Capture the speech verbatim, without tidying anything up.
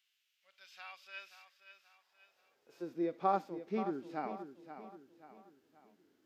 What this house is? This is the Apostle Peter's house.